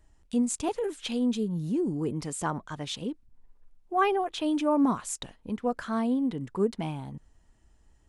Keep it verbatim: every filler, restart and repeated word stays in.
Instead of changing you into some other shape, why not change your master into a kind and good man?